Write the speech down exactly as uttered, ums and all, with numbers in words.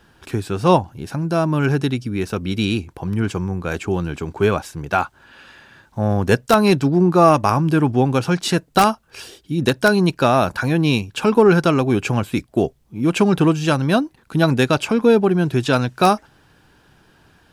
적혀 있어서 이 상담을 해드리기 위해서 미리 법률 전문가의 조언을 좀 구해왔습니다. 어, 내 땅에 누군가 마음대로 무언가를 설치했다? 이 내 땅이니까 당연히 철거를 해달라고 요청할 수 있고, 요청을 들어주지 않으면 그냥 내가 철거해버리면 되지 않을까?